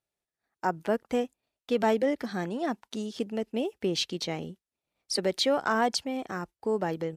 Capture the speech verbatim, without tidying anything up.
اب وقت ہے کہ بائبل کہانی آپ کی خدمت میں پیش کی جائے۔ سو بچوں، آج میں آپ کو بائبل